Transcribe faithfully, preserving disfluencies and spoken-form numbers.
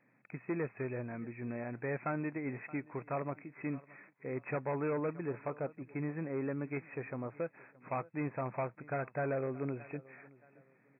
kişiyle söylenen bir cümle. Yani beyefendi de ilişkiyi kurtarmak için e, çabalıyor olabilir. Fakat ikinizin eyleme geçiş aşaması farklı insan, farklı karakterler olduğunuz için